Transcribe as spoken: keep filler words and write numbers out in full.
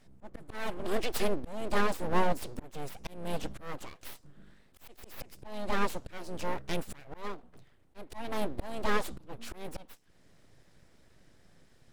will provide one hundred ten billion dollars for roads, bridges, and major projects, sixty-six billion dollars for passenger and freight rail, and thirty-nine billion dollars for public transit,